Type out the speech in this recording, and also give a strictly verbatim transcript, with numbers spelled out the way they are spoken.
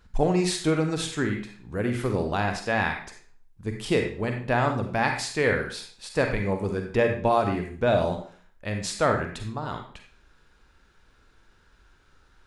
Pony stood on the street, ready for the last act. The kid went down the back stairs, stepping over the dead body of Belle, and started to mount.